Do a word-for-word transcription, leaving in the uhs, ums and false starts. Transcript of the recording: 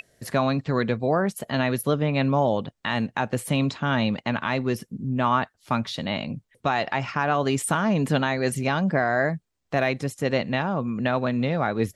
was going through a divorce and I was living in mold and at the same time, and I was not functioning. But I had all these signs when I was younger that I just didn't know. No one knew. I was